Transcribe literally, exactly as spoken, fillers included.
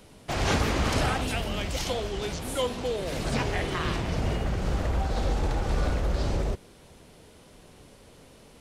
That allied soul is no more! Sucker time!